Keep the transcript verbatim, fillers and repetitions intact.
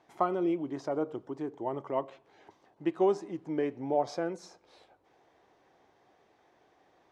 Finally, we decided to put it at one o'clock because it made more sense.